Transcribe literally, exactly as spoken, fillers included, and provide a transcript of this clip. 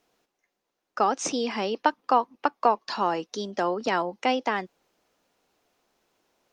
嗰次喺北角北角台見到有雞蛋